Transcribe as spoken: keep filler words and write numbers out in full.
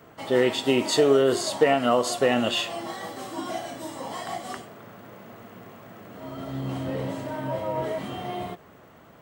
The H D two is Span all Spanish.